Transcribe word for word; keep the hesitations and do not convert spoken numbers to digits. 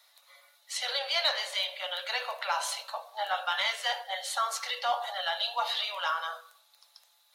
Si rinviene ad esempio nel greco classico, nell'albanese, nel sanscrito e nella lingua friulana.